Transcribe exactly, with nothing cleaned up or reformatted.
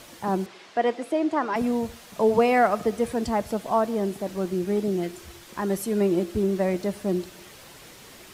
Um, but at the same time, are you aware of the different types of audience that will be reading it? I'm assuming it being very different.